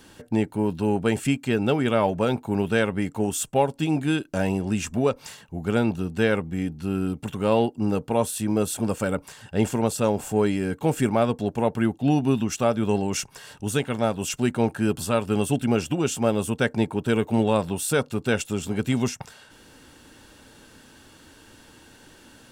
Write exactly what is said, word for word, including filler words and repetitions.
O técnico do Benfica não irá ao banco no derby com o Sporting em Lisboa, o grande derby de Portugal, na próxima segunda-feira. A informação foi confirmada pelo próprio clube do Estádio da Luz. Os encarnados explicam que, apesar de nas últimas duas semanas o técnico ter acumulado sete testes negativos,